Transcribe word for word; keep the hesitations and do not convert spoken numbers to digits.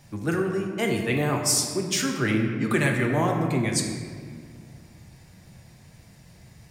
literally anything else. With TruGreen, you can have your lawn looking as